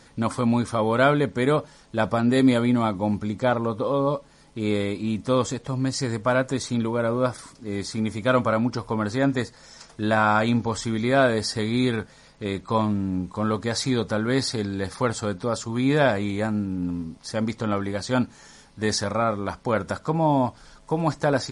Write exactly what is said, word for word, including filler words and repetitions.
no fue muy favorable, pero la pandemia vino a complicarlo todo. Eh, y todos estos meses de parate, sin lugar a dudas, eh, significaron para muchos comerciantes la imposibilidad de seguir eh, con, con lo que ha sido tal vez el esfuerzo de toda su vida, y han, se han visto en la obligación de cerrar las puertas. ¿Cómo, cómo está la situación?